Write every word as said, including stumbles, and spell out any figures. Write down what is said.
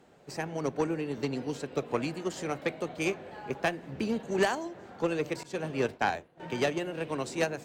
Que sean monopolio de ningún sector político, sino aspectos que están vinculados con el ejercicio de las libertades, que ya vienen reconocidas de